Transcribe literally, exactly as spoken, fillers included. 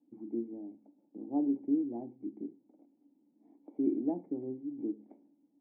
Vous déjà, le roi d'épée, l'as d'épée. C'est là que réside